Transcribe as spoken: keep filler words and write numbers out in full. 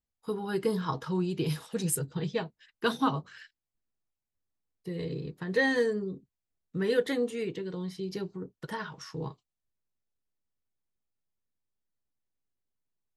会不会更好偷一点，或者怎么样？刚好对，反正没有证据这个东西就不不太好说。